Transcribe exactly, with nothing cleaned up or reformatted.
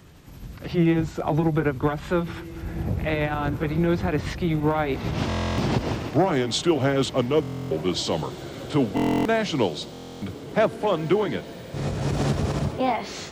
He is a little bit aggressive, and but he knows how to ski right. Brian still has another goal this summer, to win nationals and have fun doing it. Yes.